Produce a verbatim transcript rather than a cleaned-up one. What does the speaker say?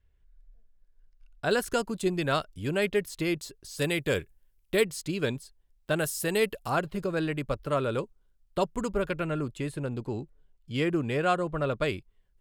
అలాస్కాకు చెందిన United states senator Ted Stevens తన senate ఆర్థిక వెల్లడి పత్రాలలో తప్పుడు ప్రకటనలు చేసినందుకు ఏడు నేరారోపణలపై